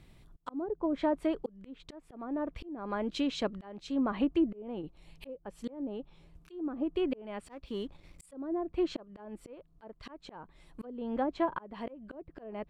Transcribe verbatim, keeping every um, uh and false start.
अमरकोशाचे उद्दिष्ट समानार्थी नामांची शब्दांची माहिती देणे हे असल्याने ती माहिती देण्यासाठी समानार्थी शब्दांचे अर्थाच्या व लिंगाच्या आधारे गट करण्यात